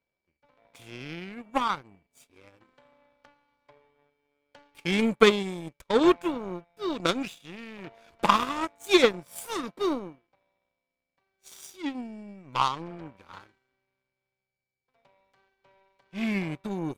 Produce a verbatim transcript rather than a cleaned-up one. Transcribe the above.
值万钱。廷妃投注不能时，拔剑四顾心茫然。欲渡